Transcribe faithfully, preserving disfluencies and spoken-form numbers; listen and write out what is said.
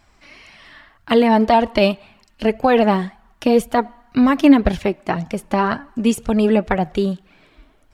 Al levantarte, recuerda que esta máquina perfecta que está disponible para ti